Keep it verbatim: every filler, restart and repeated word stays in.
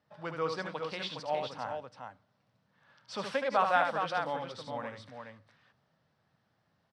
with those implications all the time. So think about that for just a moment this morning.